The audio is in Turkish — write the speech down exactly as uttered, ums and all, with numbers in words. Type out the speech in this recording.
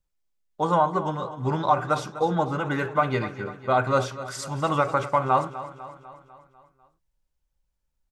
O zaman da bunu, bunun arkadaşlık olmadığını belirtmen gerekiyor. Ve arkadaşlık kısmından uzaklaşman lazım.